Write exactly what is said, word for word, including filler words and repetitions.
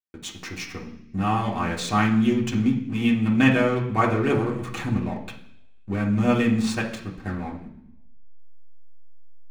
said Sir Tristram. Now I assign you to meet me in the meadow by the river of Camelot, where Merlin set the perron.